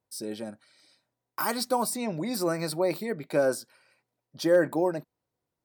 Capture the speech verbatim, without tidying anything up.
decision. I just don't see him weaseling his way here because Jared Gordon